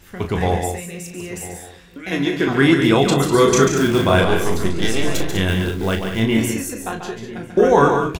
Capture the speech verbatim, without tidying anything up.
Book of all. And you can read the ultimate road trip through the Bible from beginning to end, like any. Or